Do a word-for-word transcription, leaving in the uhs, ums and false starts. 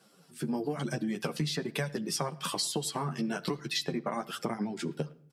في موضوع الأدوية، ترى في الشركات اللي صار تخصصها إنها تروح وتشتري براءات اختراع موجودة،